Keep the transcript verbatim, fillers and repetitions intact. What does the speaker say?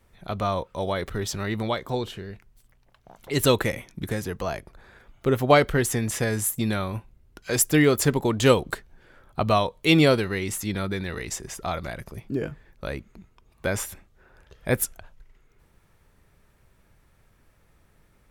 about a white person or even white culture, it's okay because they're black. But if a white person says, you know, a stereotypical joke about any other race, you know, then they're racist automatically. Yeah. Like, that's, that's,